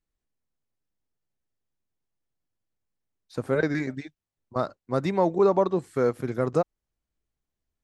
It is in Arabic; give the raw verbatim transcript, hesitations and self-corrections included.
السفرية دي دي ما, ما دي موجودة برضو في في الغردقة.